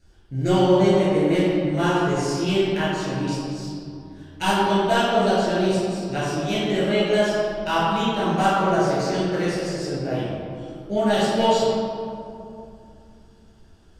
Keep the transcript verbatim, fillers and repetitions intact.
no debe tener más de cien accionistas. Al contar los accionistas, las siguientes reglas aplican bajo la sección trece sesenta y uno. Una esposa